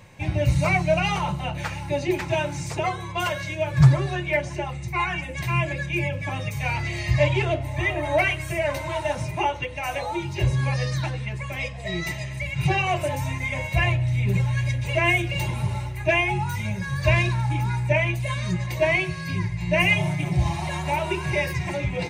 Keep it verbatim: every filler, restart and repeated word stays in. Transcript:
You deserve it all because you've done so much. You have proven yourself time and time again, Father God. And you have been right there with us, Father God. And we just want to tell you thank you. Hallelujah. Thank you. Thank you. Thank you. Thank you. Thank you. Thank you. Thank you. God, we can't tell you